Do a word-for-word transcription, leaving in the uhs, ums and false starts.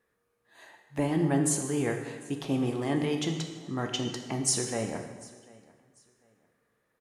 Van Rensselaer became a land agent, merchant, and surveyor.